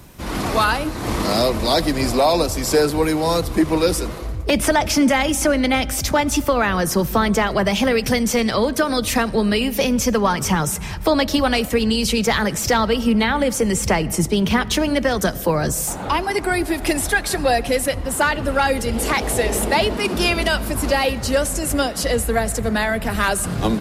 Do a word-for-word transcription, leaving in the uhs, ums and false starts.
Why? I don't like him. He's lawless. He says what he wants. People listen. It's election day, so in the next twenty-four hours, we'll find out whether Hillary Clinton or Donald Trump will move into the White House. Former Key one oh three newsreader Alex Darby, who now lives in the States, has been capturing the build-up for us. I'm with a group of construction workers at the side of the road in Texas. They've been gearing up for today just as much as the rest of America has. I'm